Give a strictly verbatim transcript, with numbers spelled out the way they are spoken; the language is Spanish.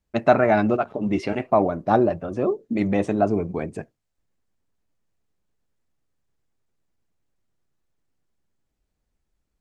Me está regalando las condiciones para aguantarla, entonces, uh, mil veces la subvergüenza.